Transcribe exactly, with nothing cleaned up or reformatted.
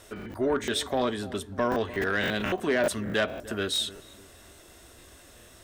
the gorgeous qualities of this burl here, and hopefully add some depth to this